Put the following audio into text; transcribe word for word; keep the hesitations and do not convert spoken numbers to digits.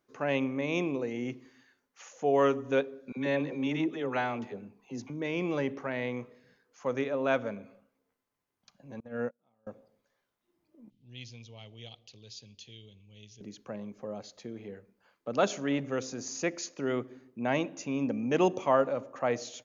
praying mainly for the men immediately around him. He's mainly praying for the eleven. And then there are reasons why we ought to listen to and ways that he's praying for us too here. But let's read verses six through nineteen, the middle part of Christ's